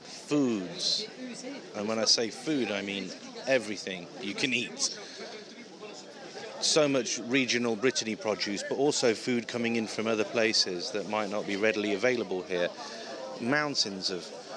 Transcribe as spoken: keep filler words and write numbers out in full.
foods. And when I say food, I mean everything you can eat. So much regional Brittany produce, but also food coming in from other places that might not be readily available here. Mountains of